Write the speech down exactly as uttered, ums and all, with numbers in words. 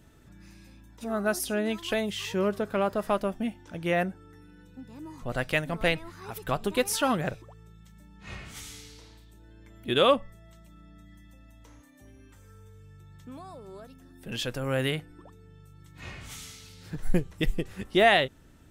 Oh, that's training train sure took a lot of out of me, again. But I can't complain, I've got to get stronger. You know? Finish it already? Yeah,